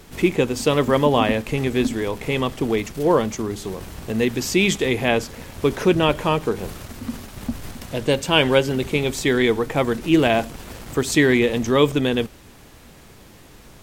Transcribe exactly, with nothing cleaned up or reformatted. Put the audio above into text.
Pekah the son of Remaliah, king of Israel, came up to wage war on Jerusalem, and they besieged Ahaz, but could not conquer him. At that time Rezin the king of Syria recovered Elath for Syria and drove the men of